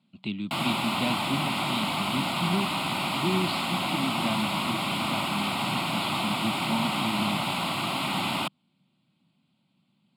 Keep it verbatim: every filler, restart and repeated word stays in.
Et le prix du gaz démonté de deux kilos de six kilogrammes de sept cent soixante-deux francs euros.